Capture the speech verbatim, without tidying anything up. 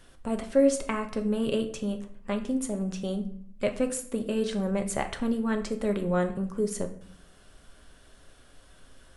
By the first act of May eighteenth, nineteen seventeen, it fixed the age limits at twenty-one to thirty-one inclusive.